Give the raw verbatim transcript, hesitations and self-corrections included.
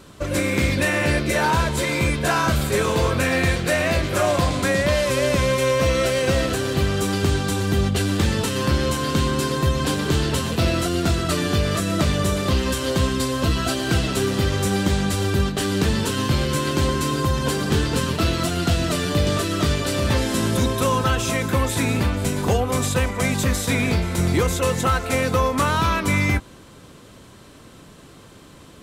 Linee di agitazione dentro me. Tutto nasce così, come un semplice sì. Io so già che domani